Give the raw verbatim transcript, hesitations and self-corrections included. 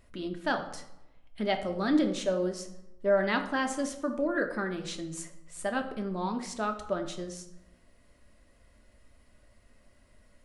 being felt. And at the London shows, there are now classes for border carnations, set up in long-stalked bunches.